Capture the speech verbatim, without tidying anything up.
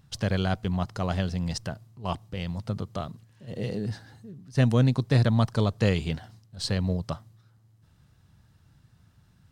Sterin läpi matkalla Helsingistä Lappiin, mutta tota, sen voi niinku tehdä matkalla teihin, jos ei muuta.